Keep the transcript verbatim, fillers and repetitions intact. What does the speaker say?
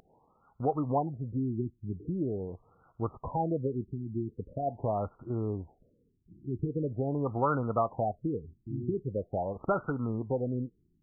what we wanted to do with the beer, which kind of what we're trying to do with the podcast, is we're taking a journey of learning about craft beer. Mm-hmm. Each of us follow, especially me, but I mean,